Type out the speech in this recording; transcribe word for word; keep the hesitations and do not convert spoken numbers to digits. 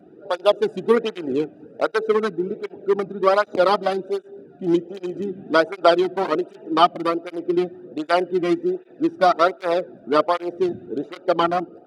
पंजाब से सिक्योरिटी के लिए अध्यक्ष ने दिल्ली के मुख्यमंत्री द्वारा शराब लाइसेंस की नीति निजी लाइसेंसदारियों को अनिश्चित लाभ प्रदान करने के लिए डिजाइन की गई थी, जिसका अर्थ है व्यापारियों से रिश्वत कमाना,